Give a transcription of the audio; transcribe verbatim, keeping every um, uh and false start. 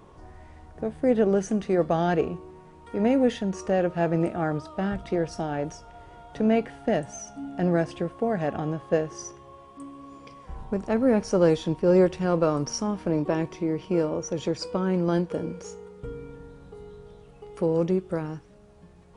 Feel free to listen to your body. You may wish, instead of having the arms back to your sides, to make fists and rest your forehead on the fists. With every exhalation, feel your tailbone softening back to your heels as your spine lengthens. Full deep breath.